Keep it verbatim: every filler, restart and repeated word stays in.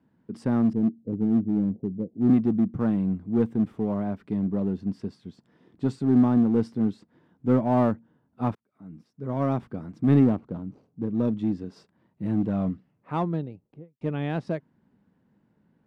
It sounds an, as an easy answer, but we need to be praying with and for our Afghan brothers and sisters. Just to remind the listeners, there are Afghans. There are Afghans, many Afghans that love Jesus. And um, how many? Can I ask that?